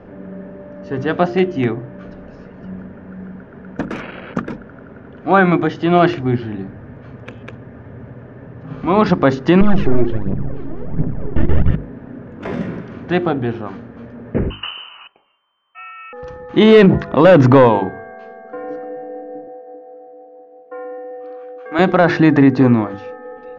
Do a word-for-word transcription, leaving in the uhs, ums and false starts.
Все, тебя посветил. Ой, мы почти ночь выжили. Мы уже почти ночь выжили. Ты побежал. И let's go. Мы прошли третью ночь.